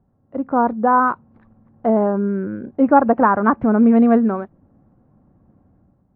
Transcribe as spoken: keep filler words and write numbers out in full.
ricorda, ehm, ricorda Clara, un attimo non mi veniva il nome.